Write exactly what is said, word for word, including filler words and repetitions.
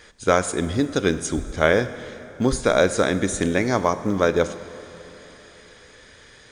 saß im hinteren Zugteil, musste also ein bisschen länger warten, weil der